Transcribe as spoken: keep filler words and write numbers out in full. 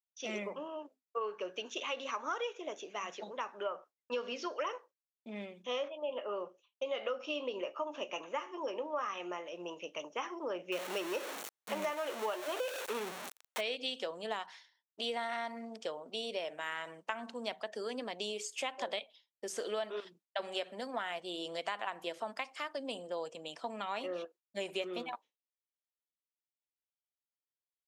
Chị à. cũng ừ, kiểu tính chị hay đi hóng hớt ấy, thế là chị vào chị cũng đọc được nhiều ví dụ lắm. Ừ. Thế nên là ừ, nên là đôi khi mình lại không phải cảnh giác với người nước ngoài mà lại mình phải cảnh giác với người Việt mình ấy. Em ừ. ra nó lại buồn thế đấy. Ừ. Thế đi kiểu như là đi ra kiểu đi để mà tăng thu nhập các thứ, nhưng mà đi stress thật đấy, thực sự luôn. Ừ. Đồng nghiệp nước ngoài thì người ta đã làm việc phong cách khác với mình rồi thì mình không nói. Ừ. Người Việt ừ. với nhau